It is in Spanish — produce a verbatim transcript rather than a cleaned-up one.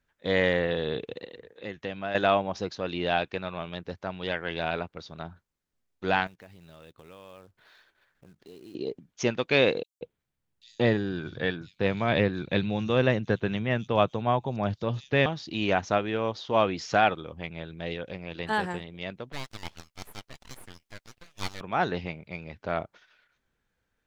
Eh, el tema de la homosexualidad que normalmente está muy arraigada a las personas blancas y no de color. Y eh, siento que el, el tema, el, el mundo del entretenimiento ha tomado como estos temas y ha sabido suavizarlos en el medio, en el Ajá. entretenimiento, pues, normales en, en esta.